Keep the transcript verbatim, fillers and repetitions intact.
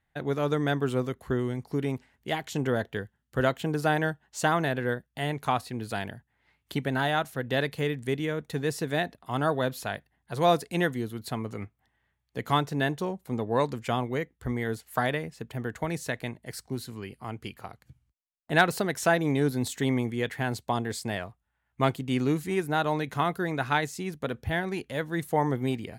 with other members of the crew, including the action director, production designer, sound editor, and costume designer. Keep an eye out for a dedicated video to this event on our website, as well as interviews with some of them. The Continental from the World of John Wick premieres Friday, September twenty-second, exclusively on Peacock. And now to some exciting news in streaming via Transponder Snail. Monkey D. Luffy is not only conquering the high seas, but apparently every form of media.